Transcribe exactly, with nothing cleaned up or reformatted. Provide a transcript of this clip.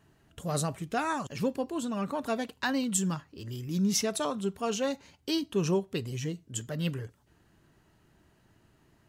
Trois ans plus tard, je vous propose une rencontre avec Alain Dumas. Il est l'initiateur du projet et toujours P D G du Panier Bleu.